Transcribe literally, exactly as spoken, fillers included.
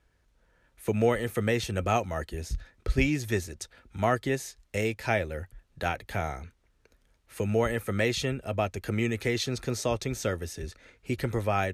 For more information about Marcus, please visit marcus a kyler dot com. For more information about the communications consulting services he can provide